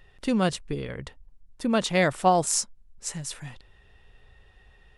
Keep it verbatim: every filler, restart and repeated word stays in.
Too much beard. Too much hair. False, says Fred.